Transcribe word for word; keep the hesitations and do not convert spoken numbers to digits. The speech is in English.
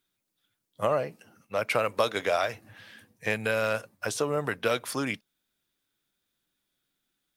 All right. I'm not trying to bug a guy. And uh, I still remember Doug Flutie